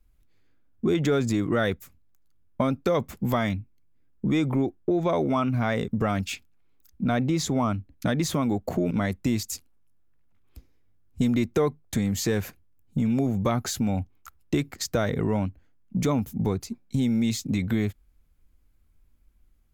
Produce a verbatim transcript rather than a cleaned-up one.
wey just dey ripe on top vine wey grow over one high branch. Na this one, na this one go cool my taste. Him dey talk to himself. He move back small, take style run, jump, but he miss the grave.